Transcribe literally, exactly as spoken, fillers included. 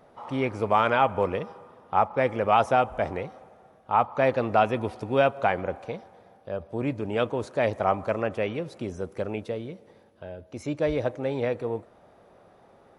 की एक ज़ुबान है, आप बोलें, आपका एक लिबास है, आप पहने, आपका एक अंदाज़े गुफ्तगू है, आप कायम रखें। पूरी दुनिया को उसका एहतराम करना चाहिए, उसकी इज़्ज़त करनी चाहिए। किसी का ये हक़ नहीं है कि वो